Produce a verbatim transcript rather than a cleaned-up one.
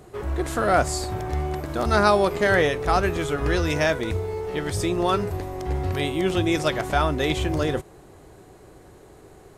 Good for us. Don't know how we'll carry it. Cottages are really heavy. You ever seen one? I mean, it usually needs like a foundation laid of